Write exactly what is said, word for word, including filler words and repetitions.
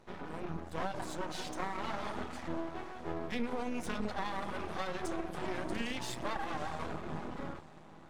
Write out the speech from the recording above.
und doch so stark. In unseren Armen halten wir dich wahr.